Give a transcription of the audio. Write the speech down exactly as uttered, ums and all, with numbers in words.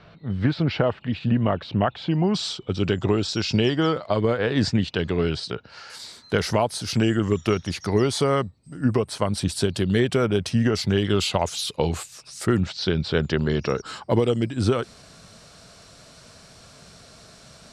wissenschaftlich Limax maximus, also der größte Schnegel, aber er ist nicht der größte. Der schwarze Schnegel wird deutlich größer, über zwanzig Zentimeter. Der Tigerschnegel schafft es auf fünfzehn Zentimeter. Aber damit ist er